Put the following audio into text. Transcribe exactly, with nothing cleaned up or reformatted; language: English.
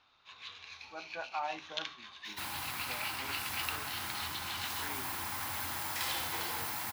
What the eye doesn't see, the earth breathes.